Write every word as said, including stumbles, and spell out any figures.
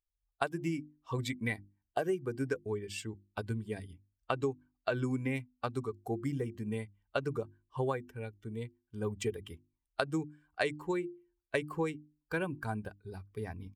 ꯑꯗꯨꯗꯤ ꯍꯧꯖꯤꯛꯅꯦ ꯑꯔꯩꯕꯗꯨꯗ ꯑꯣꯏꯔꯁꯨ ꯑꯗꯨꯝ ꯌꯥꯏꯌꯦ ꯑꯗꯣ ꯑꯂꯨꯅꯦ ꯑꯗꯨꯒ ꯀꯣꯕꯤ ꯂꯩꯗꯨꯅꯦ ꯑꯗꯨꯒ ꯍꯋꯥꯏ ꯊꯔꯥꯛꯇꯨꯅꯦ ꯂꯧꯖꯔꯒꯦ ꯑꯗꯨ ꯑꯩꯈꯣꯏ ꯑꯩꯈꯣꯏ ꯀꯔꯝ ꯀꯥꯟꯗ ꯂꯥꯛꯄ ꯌꯥꯅꯤ꯫